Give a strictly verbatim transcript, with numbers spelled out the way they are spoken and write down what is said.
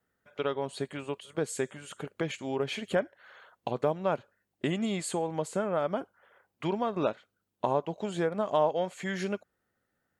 Snapdragon sekiz yüz otuz beş, sekiz yüz kırk beş ile uğraşırken adamlar en iyisi olmasına rağmen durmadılar. A dokuz yerine A on Fusion'ı